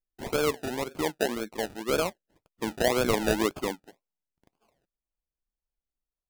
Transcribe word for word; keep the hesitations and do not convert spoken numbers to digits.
Mitad del primer tiempo, me considero, entraba en el medio tiempo.